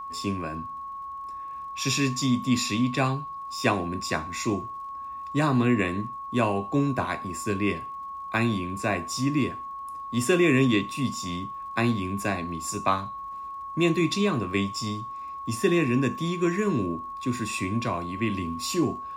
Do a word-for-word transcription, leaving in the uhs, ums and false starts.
经文。士师记第十一章向我们讲述亚捫人要攻打以色列，安营在基列，以色列人也聚集安营在米斯巴。面对这样的危机，以色列人的第一个任务就是寻找一位领袖